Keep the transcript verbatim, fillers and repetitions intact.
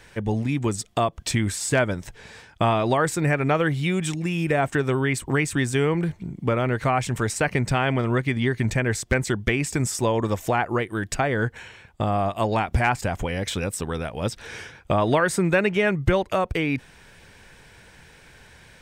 I believe was up to seventh. Uh, Larson had another huge lead after the race, race resumed, but under caution for a second time when the Rookie of the Year contender Spencer Baston slowed with a flat right rear tire. Uh, a lap past halfway, actually. That's where that was. Uh, Larson then again built up a